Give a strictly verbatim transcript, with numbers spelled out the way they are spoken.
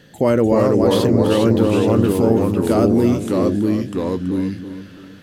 quite a while. I watched him grow into a wonderful, godly, godly, godly.